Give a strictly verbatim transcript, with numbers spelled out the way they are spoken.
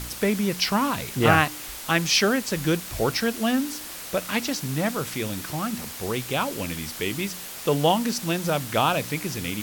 It's maybe a try. Yeah. I, I'm sure it's a good portrait lens, but I just never feel inclined to break out one of these babies. The longest lens I've got, I think, is an eighty.